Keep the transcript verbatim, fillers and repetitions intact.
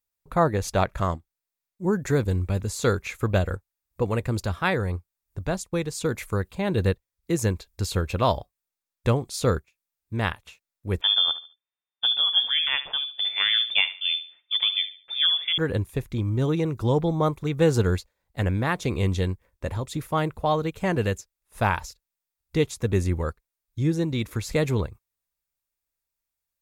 Cargus dot com. We're driven by the search for better, but when it comes to hiring, the best way to search for a candidate isn't to search at all. Don't search, match with one hundred fifty million global monthly visitors and a matching engine that helps you find quality candidates fast. Ditch the busy work. Use Indeed for scheduling.